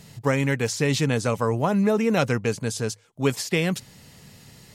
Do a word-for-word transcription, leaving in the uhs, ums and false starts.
Brainerd Decision has over one million other businesses with Stamps.